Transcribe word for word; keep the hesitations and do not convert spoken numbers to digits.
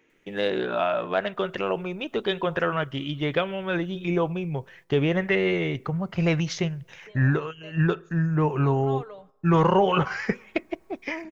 Y le- ah, van a encontrar los mismitos que encontraron aquí. Y llegamos a Medellín y lo mismo, que vienen de, ¿cómo es que le dicen? ¿De Lo, dónde? lo, lo, Los lo, rolos. lo rolo.